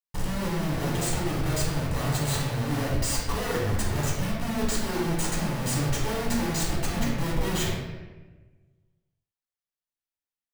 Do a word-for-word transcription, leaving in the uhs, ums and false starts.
Underscore decimal processing units. Clarient has deeply experienced teams in twenty-two strategic location.